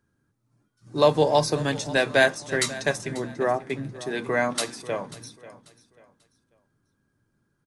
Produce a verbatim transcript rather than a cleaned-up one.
Lovell also mentioned that bats during testing were dropping to the ground like stones.